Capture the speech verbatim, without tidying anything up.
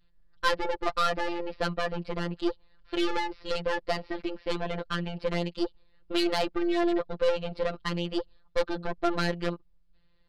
అదనపు ఆదాయాన్ని సంపాదించడానికి, ఫ్రీలాన్స్ లేదా కన్సల్టింగ్ సేవలను అందించడానికి మీ నైపుణ్యాలను ఉపయోగించడం అనేది ఒక గొప్ప మార్గం.